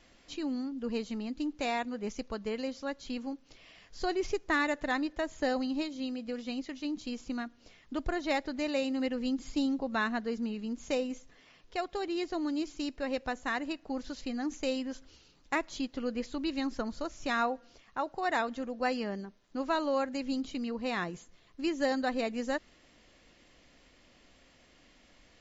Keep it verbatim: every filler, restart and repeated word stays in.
vinte e um do Regimento Interno desse Poder Legislativo, solicitar a tramitação em regime de urgência urgentíssima do projeto de lei número vinte e cinco barra dois mil e vinte e seis, que autoriza o município a repassar recursos financeiros a título de subvenção social ao Coral de Uruguaiana, no valor de vinte mil reais, visando a realização